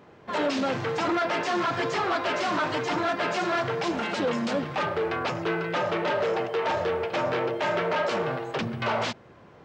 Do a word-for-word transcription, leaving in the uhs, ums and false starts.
चमक चमक चमक चमक चमक चमक चमक चमक